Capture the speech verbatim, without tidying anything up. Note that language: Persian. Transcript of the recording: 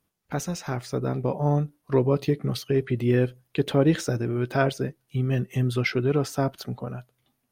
پس از حرف زدن با آن، ربات یک نسخه پی دی اف که تاریخ زده و به طرز ایمن امضا شده را ثبت می‌کند.